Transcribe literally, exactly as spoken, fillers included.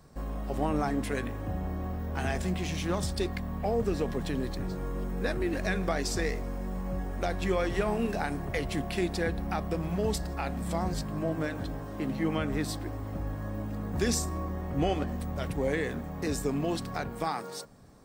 of online training. And I think you should just take all those opportunities. Let me end by saying that you are young and educated at the most advanced moment in human history. This moment that we're in is the most advanced